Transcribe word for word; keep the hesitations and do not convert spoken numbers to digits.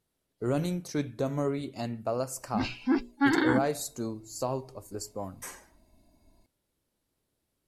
Running through Dummery and Balasca, it arrives to south of Lisburn.